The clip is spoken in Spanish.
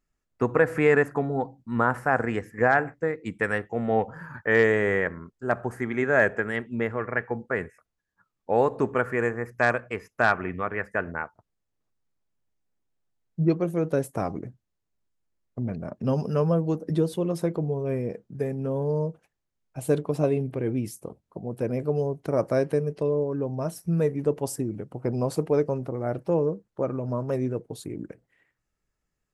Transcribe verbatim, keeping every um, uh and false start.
¿Tú prefieres como más arriesgarte y tener como eh, la posibilidad de tener mejor recompensa? ¿O tú prefieres estar estable y no arriesgar nada? Yo prefiero estar estable, en verdad. No, no me gusta, yo suelo ser como de, de no hacer cosas de imprevisto, como tener como tratar de tener todo lo más medido posible, porque no se puede controlar todo, pero lo más medido posible.